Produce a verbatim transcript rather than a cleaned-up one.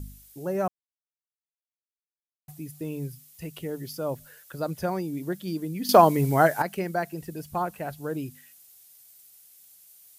lay off these things. Take care of yourself. Because I'm telling you, Ricky, even you saw me more. I, I came back into this podcast ready